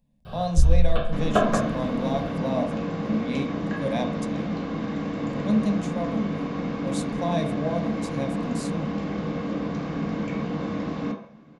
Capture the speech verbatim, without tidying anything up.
Hans laid our provisions upon a block of lava and we ate with good appetite. But one thing troubled me. Our supply of water was half consumed.